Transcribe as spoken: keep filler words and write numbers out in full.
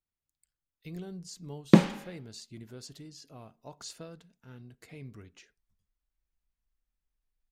England's most famous universities are Oxford and Cambridge.